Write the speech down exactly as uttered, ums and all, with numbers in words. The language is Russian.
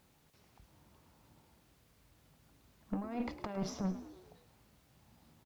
майк тайсон